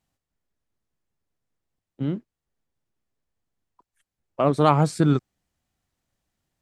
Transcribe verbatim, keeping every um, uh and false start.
م? انا بصراحه حاسس ال-